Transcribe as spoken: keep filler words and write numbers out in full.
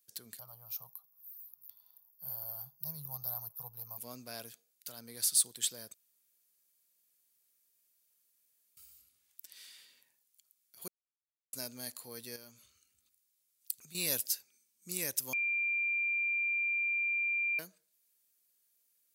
tűnk el nagyon sok. Nem így mondanám, hogy probléma van, bár talán még ezt a szót is lehet. Hogy tudnád meg, hogy miért, miért van